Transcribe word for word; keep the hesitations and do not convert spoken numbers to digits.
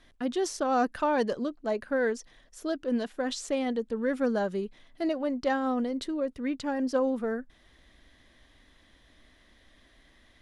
I just saw a car that looked like hers slip in the fresh sand at the river levee, and it went down and two or three times over.